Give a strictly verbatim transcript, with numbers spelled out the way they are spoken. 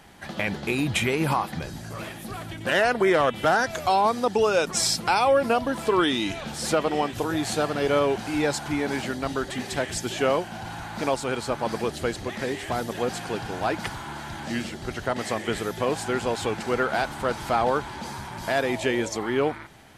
and A J Hoffman. And we are back on the Blitz. Hour number three. seven one three, seven eight zero, E S P N is your number to text the show. You can also hit us up on the Blitz Facebook page. Find the Blitz, click like. Use your, put your comments on visitor posts. There's also Twitter, at Fred Faour, at A J is the Real.